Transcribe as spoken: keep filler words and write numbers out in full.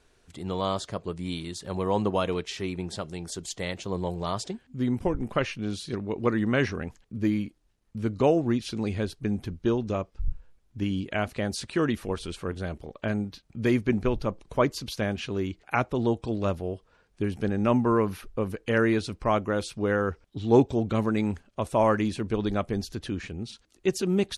in the last couple of years, and we're on the way to achieving something substantial and long-lasting? The important question is, you know, what, what are you measuring? The the goal recently has been to build up the Afghan security forces, for example, and they've been built up quite substantially at the local level. There's been a number of, of areas of progress where local governing authorities are building up institutions. It's a mixed